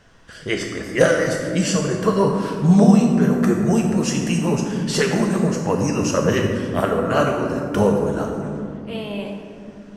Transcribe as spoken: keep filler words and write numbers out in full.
especiales y sobre todo muy pero que muy positivos, según hemos podido saber a lo largo de todo el año.